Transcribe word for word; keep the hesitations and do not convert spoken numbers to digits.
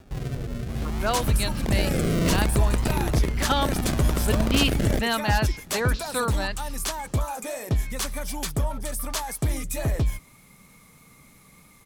rebelled against me, and I'm going to come beneath them as their servant.